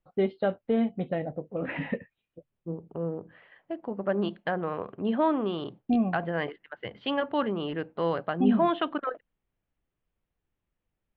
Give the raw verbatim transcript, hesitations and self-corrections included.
発生しちゃってみたいなところで。うんうん、結構やっぱにあの日本に、うん、あ、じゃないです、すいません、シンガポールにいると、やっぱ日本食の